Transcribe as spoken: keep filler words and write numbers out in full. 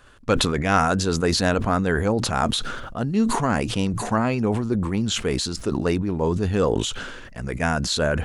But to the gods, as they sat upon their hilltops, a new cry came crying over the green spaces that lay below the hills. And the gods said,